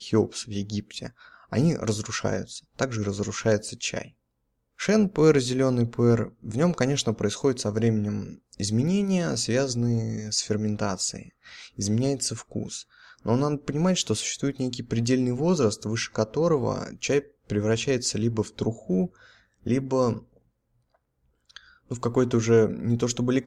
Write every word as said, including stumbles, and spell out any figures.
Хеопс в Египте, они разрушаются. Также разрушается чай. Шен-пуэр, зеленый пуэр, в нем, конечно, происходит со временем изменения, связанные с ферментацией. Изменяется вкус. Но надо понимать, что существует некий предельный возраст, выше которого чай превращается либо в труху, либо ну, в какой-то уже не то чтобы